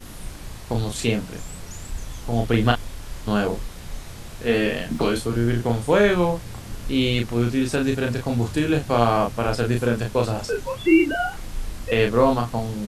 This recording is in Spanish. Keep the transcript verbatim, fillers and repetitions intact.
como siempre, como primario nuevo. Eh, puede sobrevivir con fuego y puede utilizar diferentes combustibles pa, para hacer diferentes cosas, hacer cocina, eh, bromas con